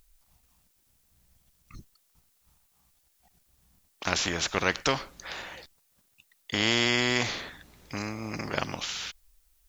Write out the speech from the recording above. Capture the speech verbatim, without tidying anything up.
Así es correcto. Y mm, veamos.